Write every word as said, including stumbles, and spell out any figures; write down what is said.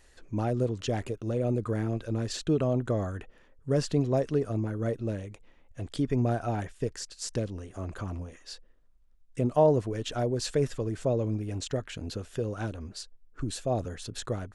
My little jacket lay on the ground, and I stood on guard, resting lightly on my right leg and keeping my eye fixed steadily on Conway's. In all of which I was faithfully following the instructions of Phil Adams, whose father subscribed